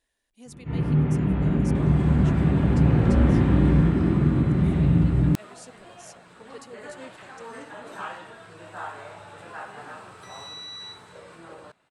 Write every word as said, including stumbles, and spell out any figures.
He has been making himself worse by activities. Erysipelas, but he'll resolve that.